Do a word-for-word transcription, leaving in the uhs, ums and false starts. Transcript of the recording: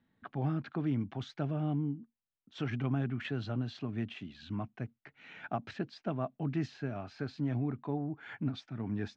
K pohádkovým postavám, což do mé duše zaneslo větší zmatek, a představa Odysea se Sněhurkou na Staroměstském